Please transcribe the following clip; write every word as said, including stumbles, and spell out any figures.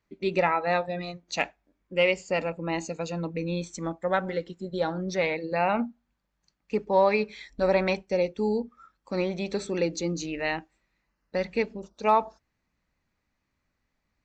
di grave, ovviamente, cioè deve essere come stai facendo benissimo, è probabile che ti dia un gel che poi dovrai mettere tu con il dito sulle gengive, perché purtroppo